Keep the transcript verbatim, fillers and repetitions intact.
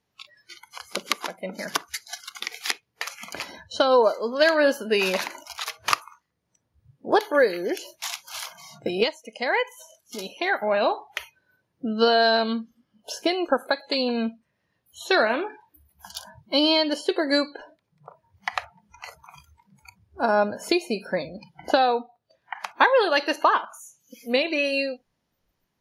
Put this back in here. So there was the Lip Rouge, the Yes to Carrots, the hair oil, the skin perfecting serum, and the Supergoop um, C C cream. So I really like this box. Maybe